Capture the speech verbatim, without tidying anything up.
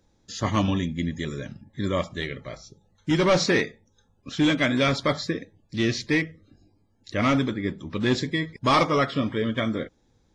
සහ මුලින් ගිනි තියලා දැම්මේ. ඊට දවස් දෙකකට පස්සේ. ඊට පස්සේ ශ්‍රී ලංකා නිදහස් පක්ෂයේ ජ්‍යෙෂ්ඨෙක් ජනාධිපතිගේ උපදේශකයෙක් ಭಾರತ ලක්ෂ්මන් ප්‍රේමචන්ද්‍ර